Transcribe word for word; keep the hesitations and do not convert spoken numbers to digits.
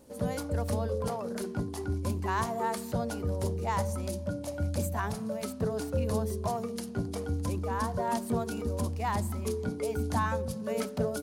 Es nuestro folclor, en cada sonido que hace están nuestros hijos hoy. En cada sonido que hace están nuestros